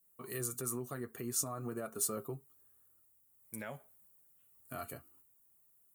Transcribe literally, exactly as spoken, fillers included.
Is it? Does it look like a peace sign without the circle? No. Oh, okay.